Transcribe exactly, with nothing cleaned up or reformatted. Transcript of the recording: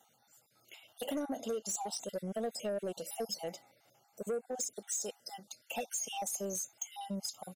Economically exhausted and militarily defeated, the rebels accepted Caxias's terms of